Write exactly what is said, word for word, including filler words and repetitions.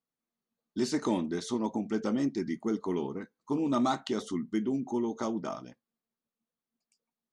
Le seconde sono completamente di quel colore con una macchia sul peduncolo caudale.